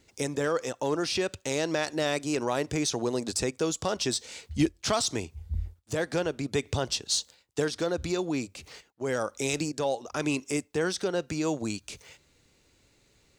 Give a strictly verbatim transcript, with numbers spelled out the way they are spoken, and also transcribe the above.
and their ownership and Matt Nagy and Ryan Pace are willing to take those punches, you trust me, they're going to be big punches. There's going to be a week where Andy Dalton, I mean, it, there's going to be a week